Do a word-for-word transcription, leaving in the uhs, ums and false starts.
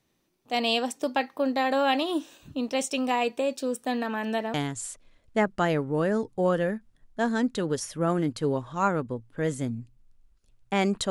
తను ఏ వస్తువు పట్టుకుంటాడో అని ఇంట్రెస్టింగ్గా అయితే చూస్తున్నాం అందరం. That by a royal order, the hunter was thrown into a horrible prison and